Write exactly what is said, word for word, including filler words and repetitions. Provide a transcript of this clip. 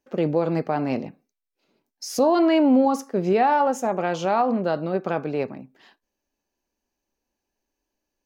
приборной панели. Сонный мозг вяло соображал над одной проблемой.